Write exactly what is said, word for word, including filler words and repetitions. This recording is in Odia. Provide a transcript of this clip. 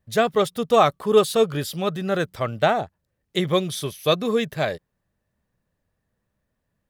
କଞ୍ଚା ପ୍ରସ୍ତୁତ ଆଖୁ ରସ ଗ୍ରୀଷ୍ମ ଦିନରେ ଥଣ୍ଡା ଏବଂ ସୁସ୍ୱାଦୁ ହୋଇଥାଏ।